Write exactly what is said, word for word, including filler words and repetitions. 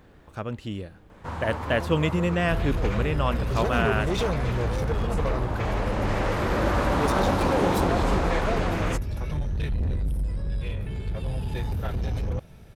ครับบางทีอ่ะแต่แต่ช่วงนี้ที่แน่ๆคือผมไม่ได้นอนกับเขามา